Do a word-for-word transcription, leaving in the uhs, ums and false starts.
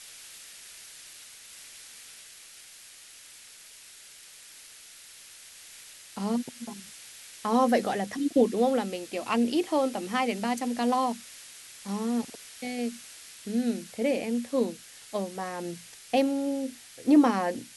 Ờ. Ờ, vậy gọi là thâm hụt đúng không? Là mình kiểu ăn ít hơn tầm hai đến ba trăm calo. À, ok. Ừm, thế để em thử. Ờ mà em nhưng mà